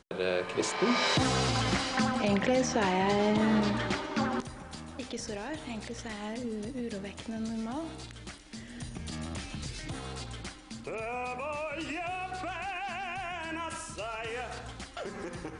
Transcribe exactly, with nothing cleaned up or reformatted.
Er kristen? Egentlig så er jeg ikke så rar. Egentlig så er jeg urovekkende normal. Det var jævlen å si!